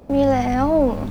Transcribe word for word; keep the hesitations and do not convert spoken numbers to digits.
มีแล้ว